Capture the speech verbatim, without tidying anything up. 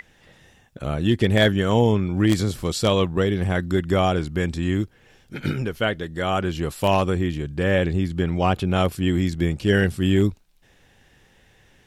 Uh, you can have your own reasons for celebrating how good God has been to you. The fact that God is your father, he's your dad, and he's been watching out for you. He's been caring for you.